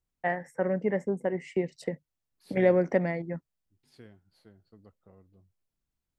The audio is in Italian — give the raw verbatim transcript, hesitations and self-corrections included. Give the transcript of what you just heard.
Eh, starnutire senza riuscirci. Mille Sì, volte meglio. sì, sì, sono d'accordo.